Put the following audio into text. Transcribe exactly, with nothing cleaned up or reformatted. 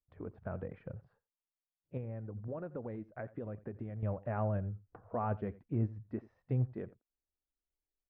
to its foundations. And one of the ways I feel like the Daniel Allen project is distinctive